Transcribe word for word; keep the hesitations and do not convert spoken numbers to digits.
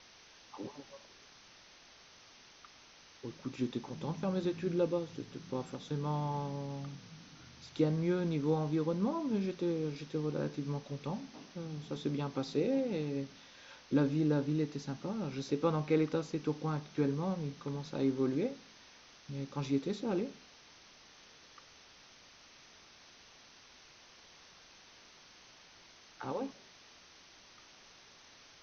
Ah ouais. Bon, écoute, j'étais content de faire mes études là-bas. C'était pas forcément ce qu'il y a de mieux niveau environnement, mais j'étais j'étais relativement content. Euh, Ça s'est bien passé et la ville, la ville était sympa. Je sais pas dans quel état c'est Tourcoing actuellement, il commence à évoluer. Mais quand j'y étais, ça allait. Ah ouais?